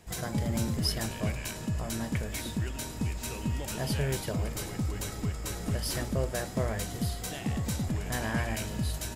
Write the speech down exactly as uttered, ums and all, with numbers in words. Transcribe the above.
containing the sample or mattress. As a result, the sample vaporizes and ionizes